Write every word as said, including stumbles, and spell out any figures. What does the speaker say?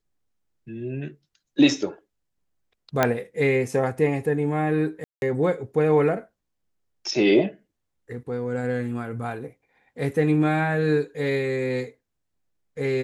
Mm, listo. Vale, eh, Sebastián, ¿este animal eh, puede volar? Sí. Eh, puede volar el animal, vale. ¿Este animal eh, eh,